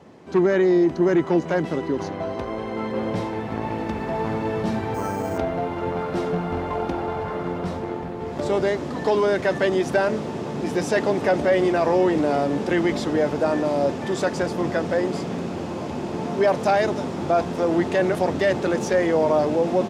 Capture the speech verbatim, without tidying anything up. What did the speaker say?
To very, to very cold temperatures. So the cold weather campaign is done. It's the second campaign in a row. In um, three weeks we have done uh, two successful campaigns. We are tired, but uh, we can forget, let's say, or uh, what